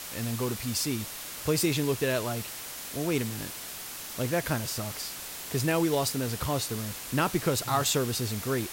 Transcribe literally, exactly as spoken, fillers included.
and then go to P C. PlayStation looked at it like, well, wait a minute. Like, that kind of sucks. Because now we lost them as a customer. Not because our service isn't great.